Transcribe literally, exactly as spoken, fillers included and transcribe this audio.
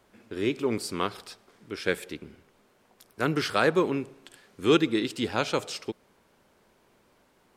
Regelungsmacht beschäftigen. Dann beschreibe und würdige ich die Herrschaftsstruktur